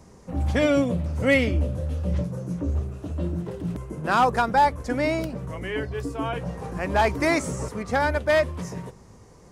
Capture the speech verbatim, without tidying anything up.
two, three. Now come back to me. Come here, this side. And like this, we turn a bit.